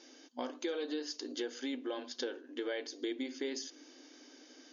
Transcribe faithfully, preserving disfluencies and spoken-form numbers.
Archaeologist Jeffrey Blomster divides babyface